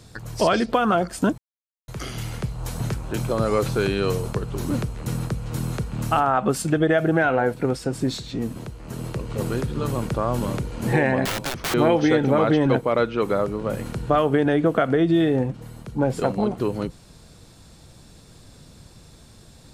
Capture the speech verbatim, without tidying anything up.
Olhe Panax, né? O que é um negócio aí, ô Portugal? Ah, você deveria abrir minha live pra você assistir. Eu acabei de levantar, mano. Pô, é, mano, vai ouvindo, vai ouvindo. Pra eu parar de jogar, viu, velho? Vai ouvindo aí que eu acabei de começar. Deu muito ruim.